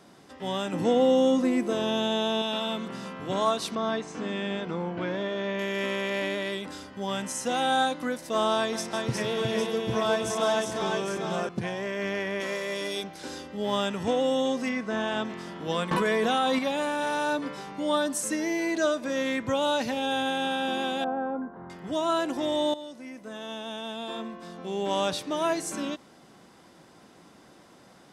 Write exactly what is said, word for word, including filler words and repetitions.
One holy Lamb, wash my sin away. One sacrifice, I paid the price I could not pay. One holy Lamb, one great I am, one seed of Abraham. One holy Lamb, wash my sin.